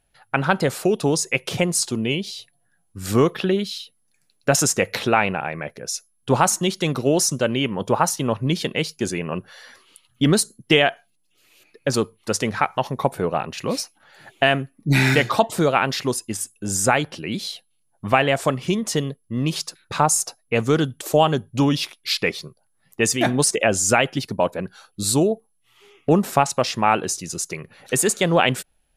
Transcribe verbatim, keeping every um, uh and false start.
Anhand der Fotos erkennst du nicht wirklich, dass es der kleine iMac ist. Du hast nicht den großen daneben und du hast ihn noch nicht in echt gesehen. Und ihr müsst, der, also das Ding hat noch einen Kopfhöreranschluss. Ähm, der Kopfhöreranschluss ist seitlich, weil er von hinten nicht passt. Er würde vorne durchstechen. Deswegen ja. musste er seitlich gebaut werden. So unfassbar schmal ist dieses Ding. Es ist ja nur ein